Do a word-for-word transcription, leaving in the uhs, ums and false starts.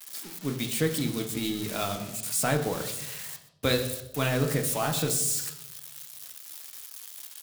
would be tricky would be um, Cyborg. But when I look at Flash's